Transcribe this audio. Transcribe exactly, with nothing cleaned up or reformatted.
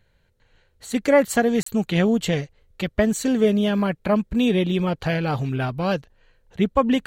secret સર્વિસનું કહેવું છે કે પેન્સિલ્વેનિયામાં ટ્રમ્પની રેલીમાં થયેલા હુમલા બાદ રિપબ્લિકન